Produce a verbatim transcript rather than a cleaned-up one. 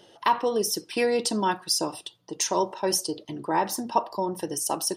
Apple is superior to Microsoft, the troll posted, and grabbed some popcorn for the subsequent